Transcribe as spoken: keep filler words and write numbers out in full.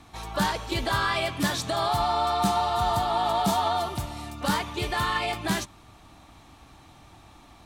Покидает наш дом, покидает наш